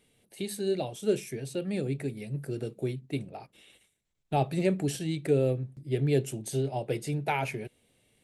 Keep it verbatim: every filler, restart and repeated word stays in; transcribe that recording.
其实老师的学生没有一个严格的规定啦。那今天不是一个严密的组织哦，北京大学